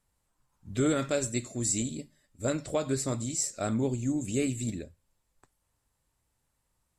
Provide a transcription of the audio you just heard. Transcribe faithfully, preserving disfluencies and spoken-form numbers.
deux impasse des Crouzilles, vingt-trois, deux cent dix à Mourioux-Vieille-Ville